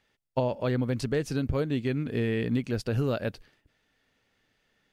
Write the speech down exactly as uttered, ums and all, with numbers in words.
Og, og jeg må vende tilbage til den pointe igen, øh, Niklas, der hedder, at